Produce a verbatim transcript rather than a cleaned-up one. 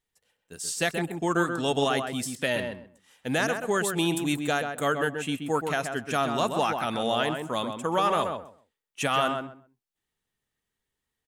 the second quarter global I T spend. And that, of course, means we've got Gartner chief forecaster John Lovelock on the line from Toronto. John.